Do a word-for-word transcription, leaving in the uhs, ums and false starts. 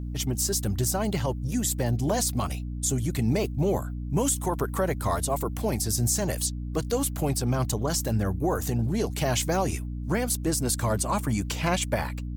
management system designed to help you spend less money so you can make more. Most corporate credit cards offer points as incentives, but those points amount to less than their worth in real cash value. Ramps Business Cards offer you cash back